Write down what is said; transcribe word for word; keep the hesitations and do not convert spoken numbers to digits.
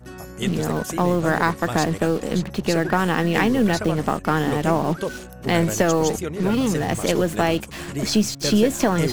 you know, all over Africa, and so in particular Ghana. I mean, I knew nothing about Ghana at all. And so reading this, it was like, she's, she is telling us